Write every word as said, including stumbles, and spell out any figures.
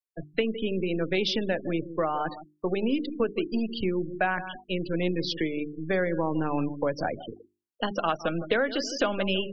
the thinking, the innovation that we've brought, but we need to put the E Q back into an industry very well known for its I Q. That's awesome. There are just so many